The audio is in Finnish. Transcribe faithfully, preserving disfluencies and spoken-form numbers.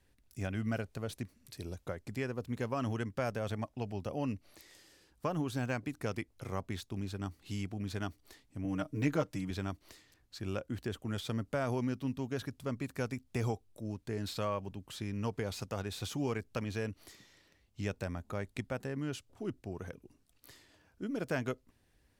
Ihan ymmärrettävästi, sillä kaikki tietävät, mikä vanhuuden pääteasema lopulta on. Vanhuus nähdään pitkälti rapistumisena, hiipumisena ja muuna negatiivisena, sillä yhteiskunnassamme päähuomio tuntuu keskittyvän pitkälti tehokkuuteen, saavutuksiin, nopeassa tahdissa suorittamiseen. Ja tämä kaikki pätee myös huippu-urheiluun. Ymmärretäänkö